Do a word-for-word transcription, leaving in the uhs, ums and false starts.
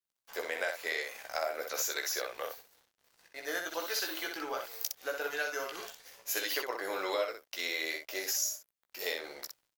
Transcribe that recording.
de homenaje a nuestra selección, ¿no? Intendente, ¿por qué se eligió este lugar, la terminal de ómnibus? Se eligió porque es un lugar que, que es que,